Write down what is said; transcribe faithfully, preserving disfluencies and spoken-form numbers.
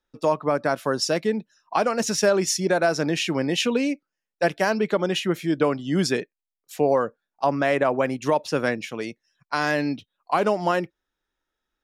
talk about that for a second. I don't necessarily see that as an issue initially. That can become an issue if you don't use it for Almeida when he drops eventually. And I don't mind